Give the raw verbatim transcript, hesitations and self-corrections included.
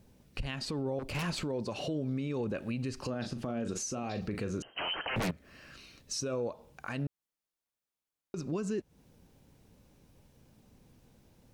Casserole. Casserole is a whole meal that we just classify as a side because it's so I was, was it